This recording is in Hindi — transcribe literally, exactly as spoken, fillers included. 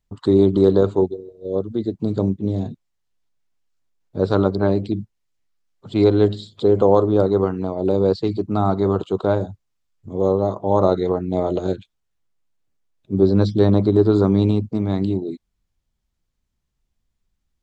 उसके ये डी एल एफ हो गए और भी जितनी कंपनियां हैं, ऐसा लग रहा है कि रियल एस्टेट और भी आगे बढ़ने वाला है। वैसे ही कितना आगे बढ़ चुका है और और आगे बढ़ने वाला है। बिजनेस लेने के लिए तो जमीन ही इतनी महंगी हुई।